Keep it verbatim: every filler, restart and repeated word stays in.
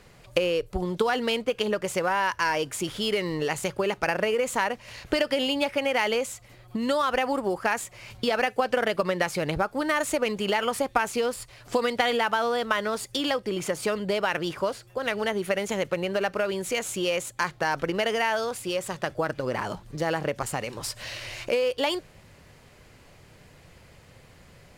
Eh, puntualmente qué es lo que se va a exigir en las escuelas para regresar, pero que en líneas generales no habrá burbujas y habrá cuatro recomendaciones: vacunarse, ventilar los espacios, fomentar el lavado de manos y la utilización de barbijos, con algunas diferencias dependiendo de la provincia, si es hasta primer grado, si es hasta cuarto grado. Ya las repasaremos. Eh, la